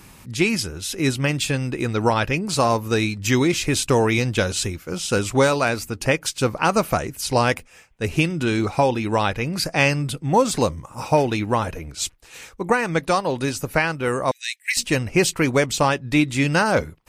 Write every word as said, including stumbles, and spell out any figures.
Jesus is mentioned in the writings of the Jewish historian Josephus, as well as the texts of other faiths like the Hindu holy writings and Muslim holy writings. Well, Graham McDonald is the founder of the Christian history website Did You Know?